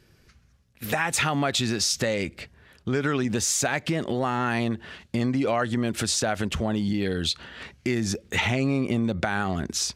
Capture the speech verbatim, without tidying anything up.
That's how much is at stake. Literally, the second line in the argument for seven, twenty years is hanging in the balance.